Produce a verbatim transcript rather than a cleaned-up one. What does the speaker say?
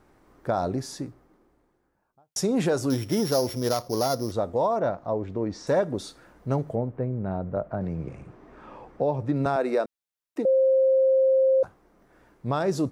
cálice. Assim, Jesus diz aos miraculados agora, aos dois cegos, não contem nada a ninguém. Ordinariamente, mas o